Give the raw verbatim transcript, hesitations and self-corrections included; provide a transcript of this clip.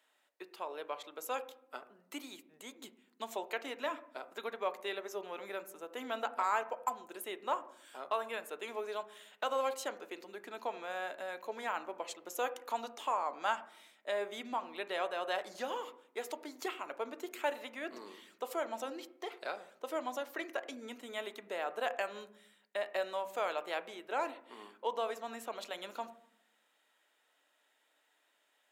utallige barselbesøk. Ja. Dritdigg når folk er tydelige. Ja. Det går tilbake til episoden vår om grensesetting, men det er på andre siden da, ja. av den grensesettingen. Folk sier sånn, ja, det hadde vært kjempefint om du kunne komme, komme gjerne på barselbesøk. Kan du ta med, vi mangler det og det og det. Ja, jeg stopper gjerne på en butikk, herregud. Mm. Da føler man seg nyttig. Ja. Da føler man seg flink. Det er ingenting jeg liker bedre enn, enn å føle at jeg bidrar. Mm. Og da hvis man i samme slengen kan